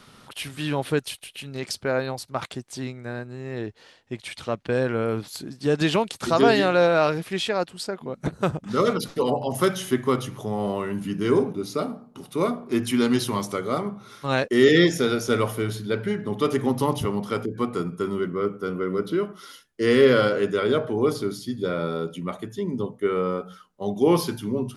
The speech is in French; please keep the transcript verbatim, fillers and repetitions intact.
que tu vives en fait toute une expérience marketing, nanani, et, et que tu te rappelles. euh, c'est- Il y a des gens qui Et travaillent hein, de- là, à réfléchir à tout ça, quoi. Ben ouais, parce qu'en en fait, tu fais quoi? Tu prends une vidéo de ça pour toi et tu la mets sur Instagram Ouais, et ça, ça leur fait aussi de la pub. Donc toi, tu es content, tu vas montrer à tes potes ta, ta nouvelle, vo- ta nouvelle voiture. Et, euh, et derrière, pour eux, c'est aussi de la- du marketing. Donc euh, en gros, c'est tout le monde,